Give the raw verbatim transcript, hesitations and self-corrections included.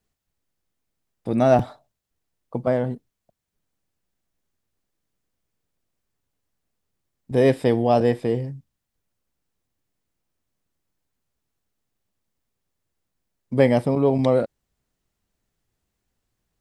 Pues nada, compañero, D F, buah, D F. Venga, hacemos luego un...